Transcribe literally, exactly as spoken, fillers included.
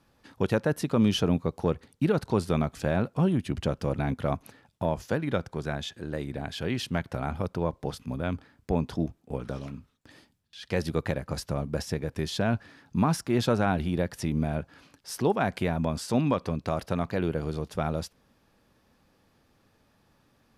Hogyha tetszik a műsorunk, akkor iratkozzanak fel a YouTube csatornánkra. A feliratkozás leírása is megtalálható a postmodem pont hu oldalon. És kezdjük a kerekasztal beszélgetéssel. Musk és az álhírek címmel. Szlovákiában szombaton tartanak előrehozott választ